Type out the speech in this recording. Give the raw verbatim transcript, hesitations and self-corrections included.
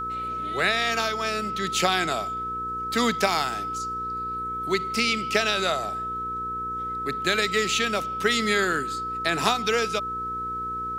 When I went to China two times with Team Canada, with delegation of premiers and hundreds of